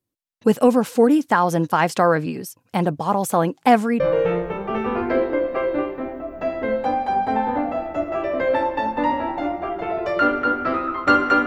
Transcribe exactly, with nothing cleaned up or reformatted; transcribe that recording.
With over forty thousand five-star reviews and a bottle selling every